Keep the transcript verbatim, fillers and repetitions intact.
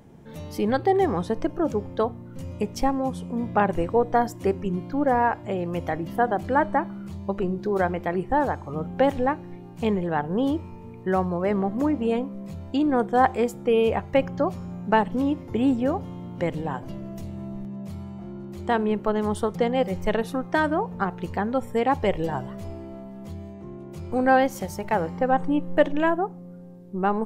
Si no tenemos este producto, echamos un par de gotas de pintura eh, metalizada plata o pintura metalizada color perla en el barniz, lo movemos muy bien y nos da este aspecto barniz brillo perlado. También podemos obtener este resultado aplicando cera perlada. Una vez se ha secado este barniz perlado, vamos